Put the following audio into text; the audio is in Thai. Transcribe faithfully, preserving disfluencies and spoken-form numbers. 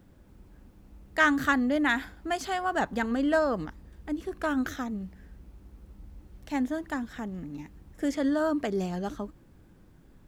กลางคันด้วยนะไม่ใช่ว่าแบบยังไม่เริ่มอ่ะอันนี้คือกลางคันแคนเซิลกลางคันอย่างเงี้ยคือฉันเริ่มไปแล้วแล้วเขา